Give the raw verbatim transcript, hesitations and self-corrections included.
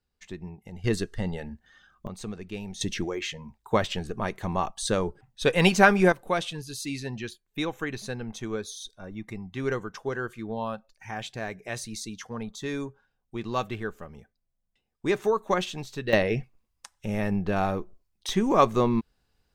interested in, in his opinion on some of the game situation questions that might come up. So so anytime you have questions this season, just feel free to send them to us. Uh, you can do it over Twitter if you want, hashtag S E C twenty-two. We'd love to hear from you. We have four questions today, and uh, two of them